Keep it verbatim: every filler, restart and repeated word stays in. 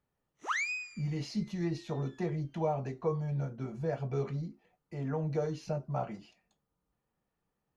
Il est situé sur le territoire des communes de Verberie et Longueuil-Sainte-Marie.